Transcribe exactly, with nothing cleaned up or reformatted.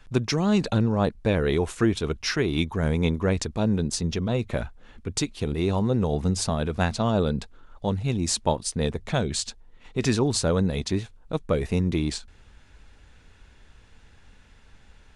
The dried unripe berry or fruit of a tree growing in great abundance in Jamaica, particularly on the northern side of that island, on hilly spots near the coast. It is also a native of both Indies.